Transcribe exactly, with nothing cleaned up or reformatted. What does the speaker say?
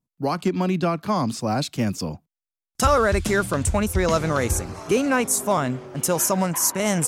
rocketmoney.com slash cancel. Tyler Reddick here from twenty-three eleven Racing. Game night's fun until someone spins